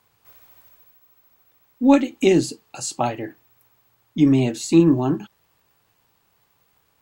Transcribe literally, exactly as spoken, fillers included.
What is a spider? You may have seen one.